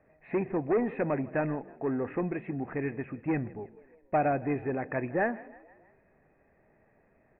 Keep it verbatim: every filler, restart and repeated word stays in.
Se hizo buen samaritano con los hombres y mujeres de su tiempo, para desde la caridad